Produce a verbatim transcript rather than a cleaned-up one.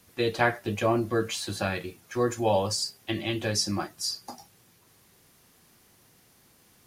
They attacked the John Birch Society, George Wallace, and anti-Semites.